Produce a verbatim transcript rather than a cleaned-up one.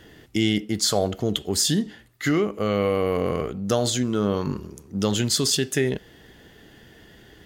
et, et de se rendre compte aussi que euh, dans, une, dans une société